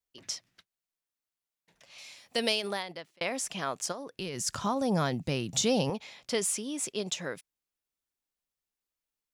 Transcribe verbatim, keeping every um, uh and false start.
The Mainland Affairs Council is calling on Beijing to cease interference